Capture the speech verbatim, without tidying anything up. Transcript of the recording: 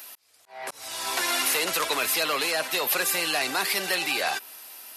Centro Comercial Olea te ofrece la imagen del día.